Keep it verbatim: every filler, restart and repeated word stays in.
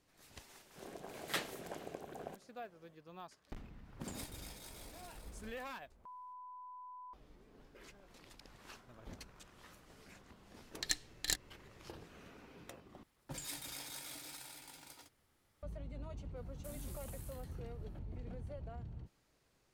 Ну сідайте тоді до нас. Слягай! Давай. Посеред ночі почали чекати, хто вас відвезе, да?